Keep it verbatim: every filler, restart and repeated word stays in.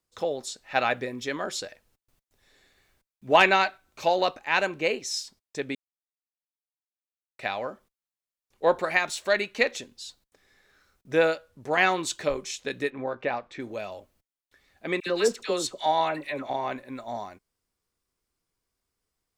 Colts had I been Jim Irsay. Why not call up Adam Gase to be Cowher? Or perhaps Freddie Kitchens, the Browns coach that didn't work out too well. I mean, the list goes on and on and on.